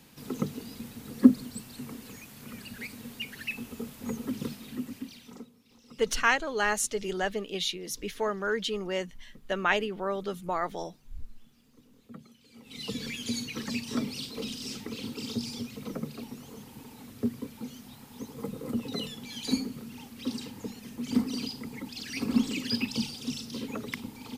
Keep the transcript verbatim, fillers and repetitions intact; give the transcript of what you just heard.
The title lasted eleven issues before merging with The Mighty World of Marvel.